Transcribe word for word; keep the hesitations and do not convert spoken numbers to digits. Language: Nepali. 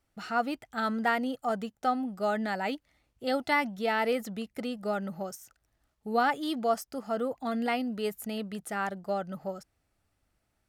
भावित आम्दानी अधिकतम गर्नलाई एउटा ग्यारेज बिक्री गर्नुहोस् वा यी वस्तुहरू अनलाइन बेच्ने विचार गर्नुहोस्।